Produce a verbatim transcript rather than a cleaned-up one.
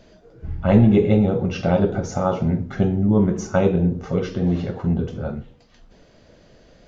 Einige enge und steile Passagen können nur mit Seilen vollständig erkundet werden.